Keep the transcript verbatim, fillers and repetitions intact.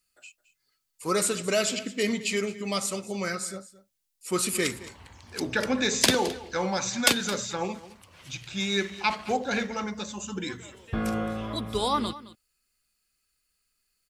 Foram essas brechas que permitiram que uma ação como essa fosse feita. O que aconteceu é uma sinalização de que há pouca regulamentação sobre isso. O dono